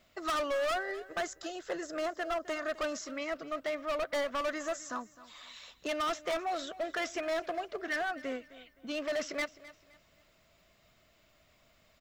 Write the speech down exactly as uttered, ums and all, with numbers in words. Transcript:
valor, mas que infelizmente não tem reconhecimento, não tem valorização. E nós temos um crescimento muito grande de envelhecimento